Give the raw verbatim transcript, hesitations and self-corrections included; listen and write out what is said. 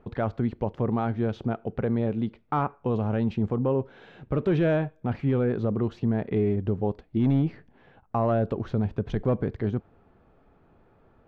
podcastových platformách, že jsme o Premier League a o zahraničním fotbalu, protože na chvíli zabrousíme i do vod jiných, ale to už se nechte překvapit. Každopádně